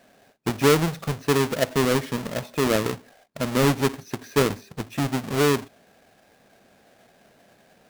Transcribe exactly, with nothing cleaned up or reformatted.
The Germans considered Operation Osterwey a major success, achieving all